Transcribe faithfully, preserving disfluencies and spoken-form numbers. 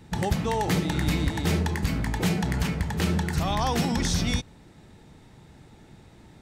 봄돌이